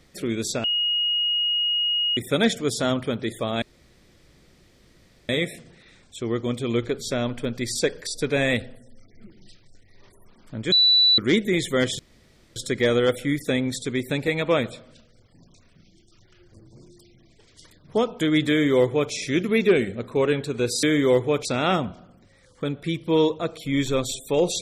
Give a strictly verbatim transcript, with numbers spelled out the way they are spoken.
through the Psalm. We finished with Psalm twenty-five, so we're going to look at Psalm twenty-six today. And just to read these verses together, a few things to be thinking about. What do we do, or what should we do, according to this do or what Psalm, when people accuse us falsely